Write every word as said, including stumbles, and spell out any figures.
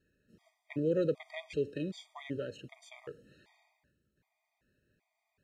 And what are the potential things for you guys to consider?